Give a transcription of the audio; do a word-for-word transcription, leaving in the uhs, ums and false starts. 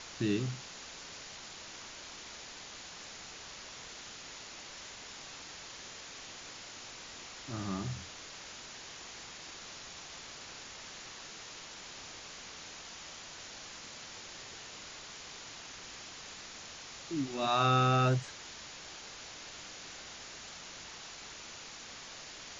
Sí, ajá, what,